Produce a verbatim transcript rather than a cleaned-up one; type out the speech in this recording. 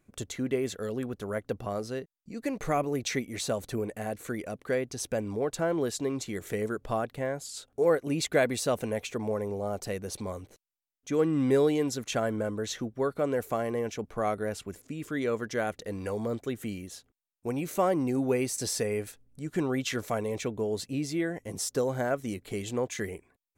to two days early with direct deposit, you can probably treat yourself to an ad-free upgrade to spend more time listening to your favorite podcasts, or at least grab yourself an extra morning latte this month. Join millions of Chime members who work on their financial progress with fee-free overdraft and no monthly fees. When you find new ways to save, you can reach your financial goals easier and still have the occasional treat.